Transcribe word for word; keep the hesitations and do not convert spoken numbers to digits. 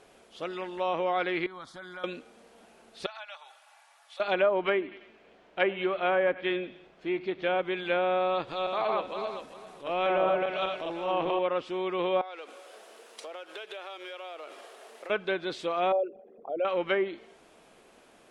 صلى الله عليه وسلم سأله سأل أبي أي آية في كتاب الله أعظم؟ قال لا الله ورسوله أعلم، فرددها مرارا. ردد السؤال على أبي